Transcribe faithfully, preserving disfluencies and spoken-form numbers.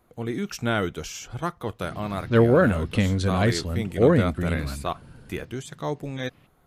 oli yksi näytös, Rakkautta ja anarkiaa. There were no kings in Iceland or in Greenland. Tietyissä kaupungeissa